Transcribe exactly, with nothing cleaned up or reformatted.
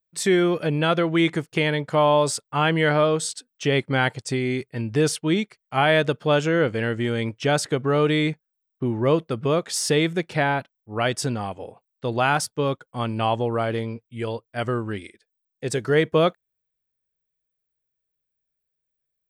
to another week of Canon Calls. I'm your host, Jake McAtee, and this week I had the pleasure of interviewing Jessica Brody, who wrote the book Save the Cat Writes a Novel, the last book on novel writing you'll ever read. It's a great book.